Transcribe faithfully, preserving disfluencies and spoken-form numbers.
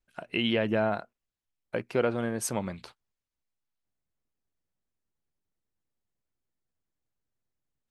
Y allá, ¿a qué horas son en este momento?